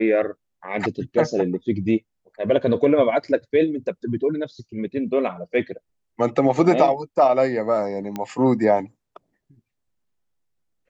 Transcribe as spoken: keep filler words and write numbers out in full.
غير عادة الكسل اللي فيك دي. خلي بالك انا كل ما ابعت لك فيلم انت بت- بتقول لي نفس الكلمتين دول على فكرة. ما انت المفروض فاهم. اتعودت عليا بقى، يعني المفروض يعني.